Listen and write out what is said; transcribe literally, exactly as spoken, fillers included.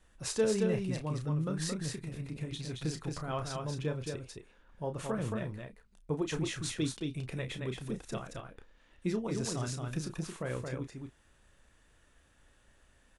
A sturdy, a sturdy neck, neck is one of the most significant indications of physical prowess and longevity, longevity while the frail, frail neck, neck, of which, which we shall speak in connection with the fifth type, type, is always, is always a sign of physical frailty. frailty.